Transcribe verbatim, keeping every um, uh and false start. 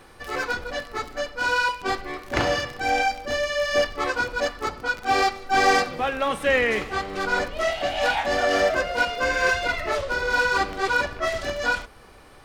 Va le lancer.